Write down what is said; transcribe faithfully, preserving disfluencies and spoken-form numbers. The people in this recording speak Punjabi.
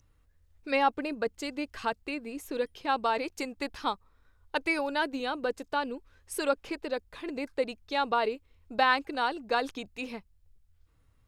ਮੈਂ ਆਪਣੇ ਬੱਚੇ ਦੇ ਖਾਤੇ ਦੀ ਸੁਰੱਖਿਆ ਬਾਰੇ ਚਿੰਤਤ ਹਾਂ ਅਤੇ ਉਨ੍ਹਾਂ ਦੀਆਂ ਬੱਚਤਾਂ ਨੂੰ ਸੁਰੱਖਿਅਤ ਰੱਖਣ ਦੇ ਤਰੀਕਿਆਂ ਬਾਰੇ ਬੈਂਕ ਨਾਲ ਗੱਲ ਕੀਤੀ ਹੈ।